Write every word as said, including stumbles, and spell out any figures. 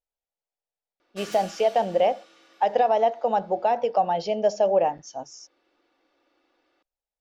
Llicenciat en Dret, ha treballat com a advocat i com a agent d'assegurances.